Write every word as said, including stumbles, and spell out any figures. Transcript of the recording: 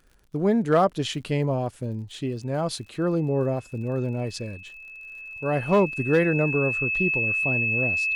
The wind dropped as she came off, and she is now securely moored off the northern ice edge, where I hope the greater number of her people are finding rest.